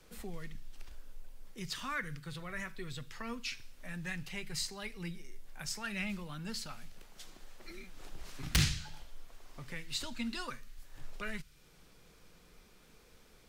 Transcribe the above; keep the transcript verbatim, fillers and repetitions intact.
Forward, it's harder because what I have to do is approach and then take a slightly a slight angle on this side. Okay, you still can do it, but I